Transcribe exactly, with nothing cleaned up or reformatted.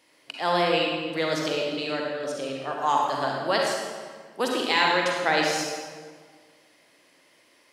L A real estate and New York real estate are off the hook. What's, what's the average price